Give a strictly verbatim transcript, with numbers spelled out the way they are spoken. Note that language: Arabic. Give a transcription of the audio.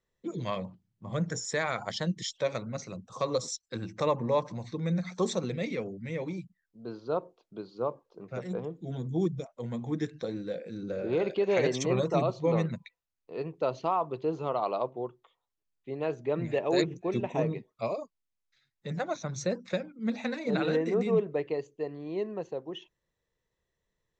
ما هو ما هو انت الساعه عشان تشتغل مثلا تخلص الطلب اللي هو مطلوب منك هتوصل ل مية و100 وي. بالظبط بالظبط، انت فانت فاهم. ومجهود بقى ومجهود الت- ال- ال- غير كده الحاجات ان انت الشغلات اللي بيطلبوها اصلا، منك. انت صعب تظهر على اب وورك، في ناس جامدة قوي في محتاج كل تكون حاجة. اه، انما خمسات فاهم من الحنين على قد الهنود ايدينا. والباكستانيين ما سابوش